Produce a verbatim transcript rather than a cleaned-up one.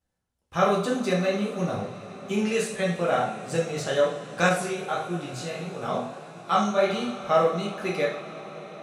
भारतजों जेननायनि उनाव इंलिश फेनफोरा जोंनि सायाव गाज्रि आखु दिन्थिनायनि उनाव आं बायदि भारतनि क्रिकेट